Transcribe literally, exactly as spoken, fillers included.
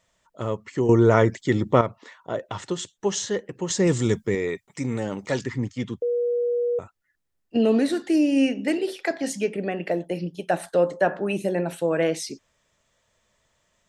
α, πιο light κλπ. Α, αυτός πώς, ε, πώς έβλεπε την ε, καλλιτεχνική του Νομίζω ότι δεν είχε κάποια συγκεκριμένη καλλιτεχνική ταυτότητα που ήθελε να φορέσει.